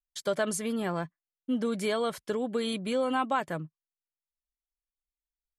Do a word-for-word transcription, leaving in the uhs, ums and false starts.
Что там звенело? Дудела в трубы и била набатом.